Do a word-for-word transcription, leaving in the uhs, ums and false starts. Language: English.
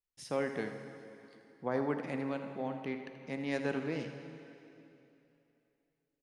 Salted. Why would anyone want it any other way?